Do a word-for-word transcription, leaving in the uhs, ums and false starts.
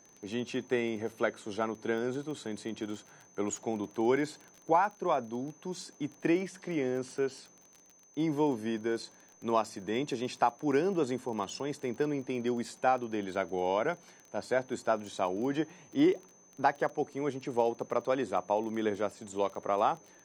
A gente tem reflexos já no trânsito, sendo sentidos pelos condutores. Quatro adultos e três crianças envolvidas no acidente. A gente está apurando as informações, tentando entender o estado deles agora, tá certo? O estado de saúde. E daqui a pouquinho a gente volta para atualizar. Paulo Miller já se desloca para lá.